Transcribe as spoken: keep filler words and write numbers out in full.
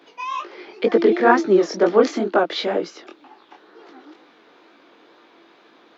Это прекрасно, я с удовольствием пообщаюсь.